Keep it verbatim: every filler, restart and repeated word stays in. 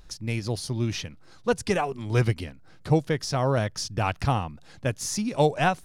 nasal solution. Let's get out and live again. Cofix R X dot com. That's C O F